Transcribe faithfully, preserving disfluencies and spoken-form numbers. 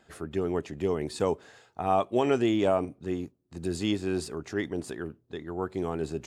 for doing what you're doing. So uh, one of the, um, the the diseases or treatments that you're that you're working on is the